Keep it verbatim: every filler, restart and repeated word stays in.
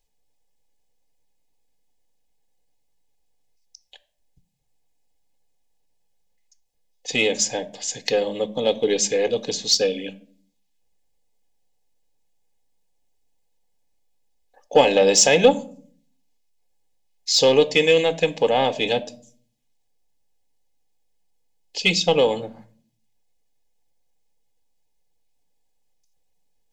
Sí, exacto. Se queda uno con la curiosidad de lo que sucedió. ¿Cuál? ¿La de Silo? Solo tiene una temporada, fíjate. Sí, solo una.